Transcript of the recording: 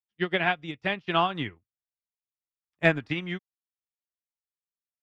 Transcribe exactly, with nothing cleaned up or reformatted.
you're going to have the attention on you. And the team you